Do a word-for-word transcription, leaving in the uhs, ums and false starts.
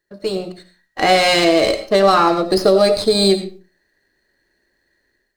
Assim, é, sei lá, uma pessoa que